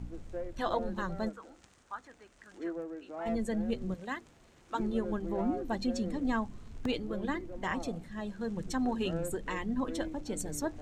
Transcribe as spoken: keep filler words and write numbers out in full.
Theo ông Hoàng Văn Dũng, Phó Chủ tịch Thường trực Ủy ban Nhân dân huyện Mường Lát, bằng nhiều nguồn vốn và chương trình khác nhau, huyện Mường Lát đã triển khai hơn một trăm mô hình dự án hỗ trợ phát triển sản xuất